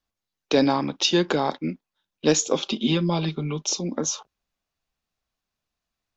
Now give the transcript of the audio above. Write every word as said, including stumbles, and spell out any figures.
Der Name Tiergarten lässt auf die ehemalige Nutzung als